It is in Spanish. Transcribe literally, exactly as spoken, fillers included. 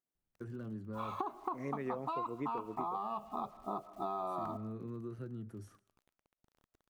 Casi la misma edad. Ahí nos llevamos por poquito, poquito. Sí, unos, unos dos añitos.